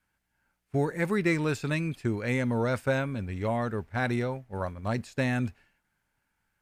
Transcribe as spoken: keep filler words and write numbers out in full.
For everyday listening to A M or F M in the yard or patio or on the nightstand,